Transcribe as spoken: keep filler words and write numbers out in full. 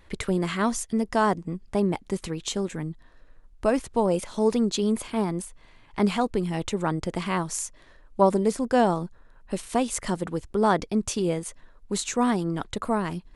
Between the house and the garden they met the three children, both boys holding Jean's hands and helping her to run to the house, while the little girl, her face covered with blood and tears, was trying not to cry.